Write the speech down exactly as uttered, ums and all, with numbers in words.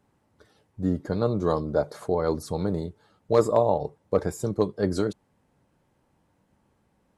The conundrum that foiled so many was all but a simple exercise.